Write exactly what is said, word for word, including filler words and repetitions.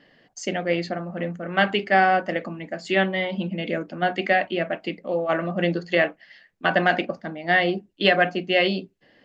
sino que hizo a lo mejor informática, telecomunicaciones, ingeniería automática y a partir, o a lo mejor industrial. Matemáticos también hay, y a partir de ahí